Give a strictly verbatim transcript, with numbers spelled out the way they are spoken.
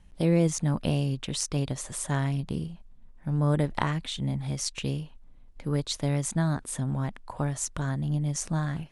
There is no age or state of society or mode of action in history to which there is not somewhat corresponding in his life.